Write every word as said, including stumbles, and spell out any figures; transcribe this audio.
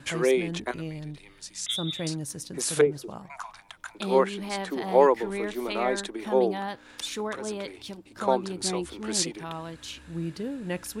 placement and some training assistance for them as well. And you have too horrible a career for human fair eyes to behold. Coming up shortly at Columbia Grange Community College. We do, next week.